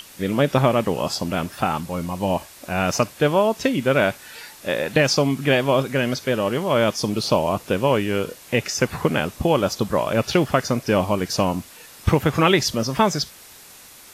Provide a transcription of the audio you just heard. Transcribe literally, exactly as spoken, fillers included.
vill man inte höra då som den fanboy man var. Eh, så att det var tidigare. Eh, det som grej, var, grejen med spelradio var ju att, som du sa, att det var ju exceptionellt påläst och bra. Jag tror faktiskt inte jag har liksom professionalismen som fanns i